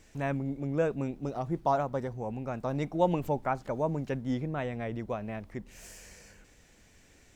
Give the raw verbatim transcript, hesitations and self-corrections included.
นายมึงมึงเลิกมึงมึงเอาพี่ป๊อตออกไปจากหัวมึงก่อนตอนนี้กูว่ามึงโฟกัสกับว่ามึงจะดีขึ้นมายังไงดีกว่าแนนคือ